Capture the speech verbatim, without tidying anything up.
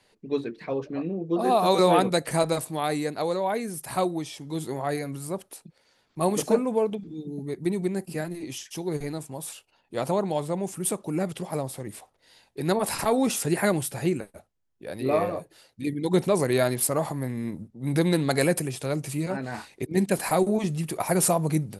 جزء بتحوش منه وجزء اه او بتاخد لو فايده. عندك هدف معين، او لو عايز تحوش جزء معين بالظبط. ما هو مش بس كله برضو. بيني وبينك يعني الشغل هنا في مصر يعتبر معظمه فلوسك كلها بتروح على مصاريفك، انما تحوش فدي حاجه مستحيله. يعني لا، آه، دي من وجهة نظري يعني بصراحه، من من ضمن المجالات اللي اشتغلت فيها، انا ان انت تحوش دي بتبقى حاجه صعبه جدا.